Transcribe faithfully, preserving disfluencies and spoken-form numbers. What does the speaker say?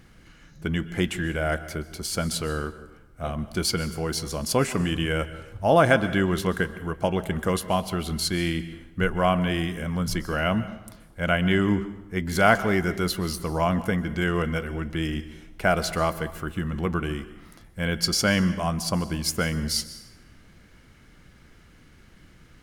the new Patriot Act to, to censor um, dissident voices on social media, all I had to do was look at Republican co-sponsors and see Mitt Romney and Lindsey Graham, and I knew exactly that this was the wrong thing to do and that it would be catastrophic for human liberty. And it's the same on some of these things.